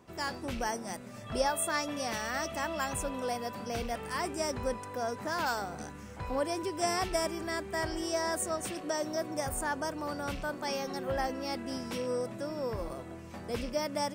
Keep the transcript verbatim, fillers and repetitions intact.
Kaku banget. Biasanya kan langsung ngelendet-ngelendet aja good Koko. Kemudian juga dari Natalia, so sweet banget, gak sabar mau nonton tayangan ulangnya di YouTube. Dan juga dari